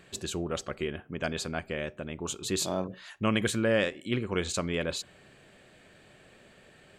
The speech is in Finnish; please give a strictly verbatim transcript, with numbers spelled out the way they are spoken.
suudastakin, mitä niissä näkee, että niinku, siis, ne on niinku silleen ilkikurisessa mielessä